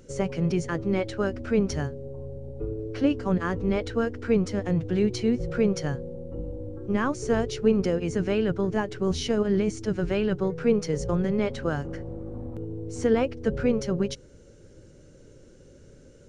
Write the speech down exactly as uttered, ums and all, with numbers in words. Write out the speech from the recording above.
Second is Add Network Printer. Click on Add Network Printer and Bluetooth Printer. Now search window is available that will show a list of available printers on the network. Select the printer which